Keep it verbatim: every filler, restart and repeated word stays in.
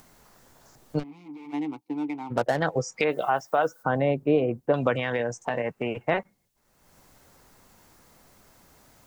नहीं, जो मैंने मशीनों के नाम बताया ना, उसके आसपास खाने की एकदम बढ़िया व्यवस्था रहती है।